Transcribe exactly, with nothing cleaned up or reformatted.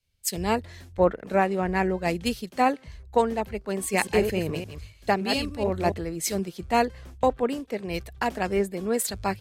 por radio análoga y digital con la frecuencia F M, también por la televisión digital o por internet a través de nuestra página